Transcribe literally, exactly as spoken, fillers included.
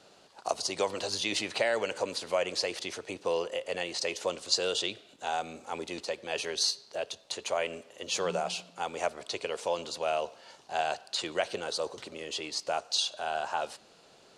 Obviously, government has a duty of care when it comes to providing safety for people in any state-funded facility, um, and we do take measures uh, to, to try and ensure that. And we have a particular fund as well uh, to recognise local communities that uh, have